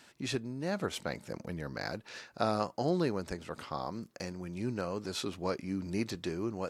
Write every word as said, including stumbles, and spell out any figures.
You should never spank them when you're mad, uh, only when things are calm and when you know this is what you need to do and what